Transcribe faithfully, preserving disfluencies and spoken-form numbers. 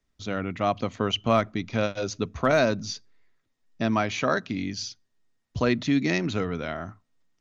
there to drop the first puck because the Preds and my Sharkies played two games over there.